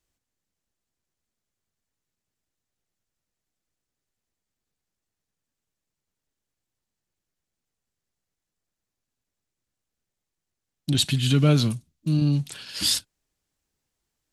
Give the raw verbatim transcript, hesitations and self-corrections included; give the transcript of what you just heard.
Le speech de base. Hmm.